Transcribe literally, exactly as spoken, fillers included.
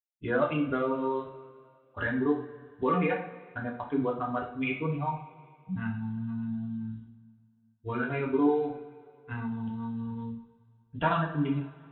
Ya, tinggal Korean Group. Boleh ya? Hanya pakai buat nama resmi itu nih, Hong. Hmm, boleh lah ya, bro. Hmm, ntar aneh pinjemin